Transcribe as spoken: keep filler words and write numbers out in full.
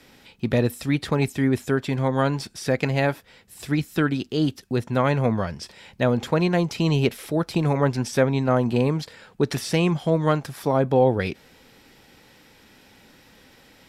He batted three twenty-three with thirteen home runs. Second half, three thirty-eight with nine home runs. Now in twenty nineteen, he hit fourteen home runs in seventy-nine games with the same home run to fly ball rate.